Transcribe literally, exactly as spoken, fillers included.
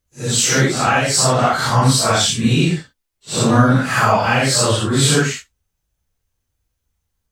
Visit straight to I X L dot com slash me to learn how I X L's research